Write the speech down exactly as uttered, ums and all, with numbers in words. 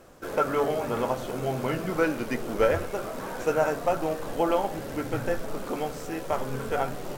Table ronde, on aura sûrement au moins une nouvelle de découverte. Ça n'arrête pas, donc Roland, vous pouvez peut-être commencer par nous faire un petit